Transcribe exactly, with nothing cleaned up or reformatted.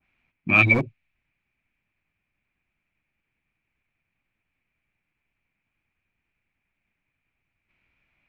ما